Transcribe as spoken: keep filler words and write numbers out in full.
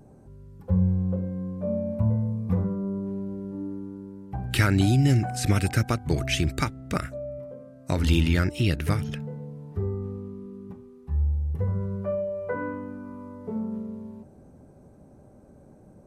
Kaninen som hade tappat bort sin pappa av Lilian Edvall.